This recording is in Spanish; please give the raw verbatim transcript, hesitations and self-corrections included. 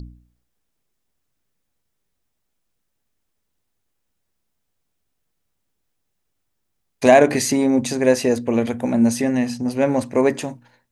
Claro que sí, muchas gracias por las recomendaciones. Nos vemos, provecho.